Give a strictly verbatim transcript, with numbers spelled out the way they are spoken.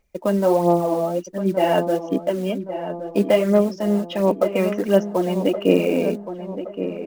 cuando es Navidad o así también. Y también me gustan mucho porque a veces las ponen de que